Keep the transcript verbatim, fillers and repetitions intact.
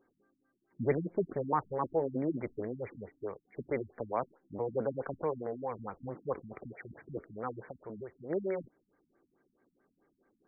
Генетическая масса напольной двигателя мощностью четыреста ватт, благодаря которому можно комфортно откручивать стекло на высоту до семи метров,